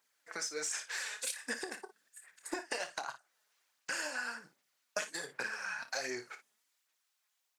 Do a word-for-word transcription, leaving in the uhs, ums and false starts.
بس بس أيوه.